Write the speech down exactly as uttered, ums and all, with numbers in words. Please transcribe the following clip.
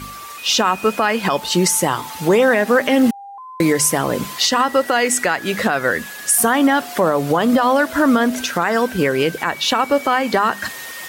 Shopify helps you sell wherever and you're selling. Shopify's got you covered. Sign up for a one dollar per month trial period at Shopify dot com.